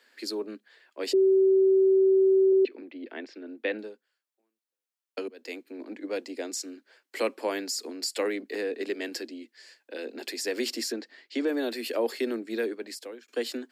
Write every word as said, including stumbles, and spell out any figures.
Episoden euch um die einzelnen Bände darüber denken und über die ganzen Plotpoints und Story-Elemente, die äh, natürlich sehr wichtig sind. Hier werden wir natürlich auch hin und wieder über die Story sprechen,